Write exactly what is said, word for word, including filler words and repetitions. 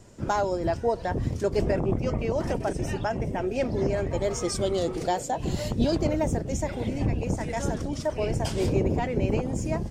pago de la cuota, lo que permitió que otros participantes también pudieran tener ese sueño de tu casa, y hoy tenés la certeza jurídica que esa casa tuya podés dejar en herencia